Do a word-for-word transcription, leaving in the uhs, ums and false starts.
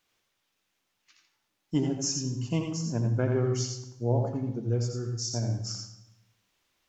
He had seen kings and beggars walking the desert sands.